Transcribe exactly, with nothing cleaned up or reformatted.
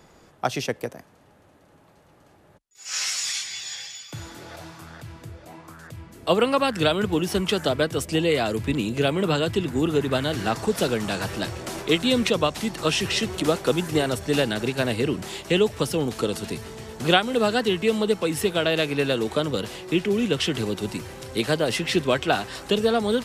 अशी शक्यता आहे. औरंगाबाद ग्रामीण पोलिसांच्या ताब्यात असलेल्या या आरोपींनी ग्रामीण भागातील गोरगरिबांना लाखोचा गंडा घातला. एटीएमच्या बाबतीत अशिक्षित किंवा कमी ज्ञान असलेल्या नागरिकांना हेरून हे लोक फसवणूक करत होते. ग्रामीण भागात एटीएम मध्ये पैसे काढायला गेलेल्या लोकांवर ही टोळी लक्ष ठेवत होती. एखादा अशिक्षित वाटला तर त्याला मदत